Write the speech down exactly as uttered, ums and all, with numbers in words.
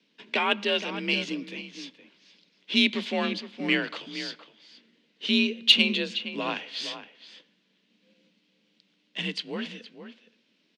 God does amazing things. He performs miracles. He changes lives. And it's worth it.